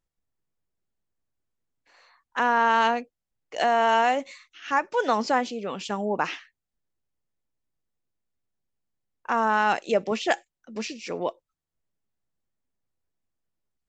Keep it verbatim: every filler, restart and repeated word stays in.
啊呃，还不能算是一种生物吧？啊、也不是，不是植物。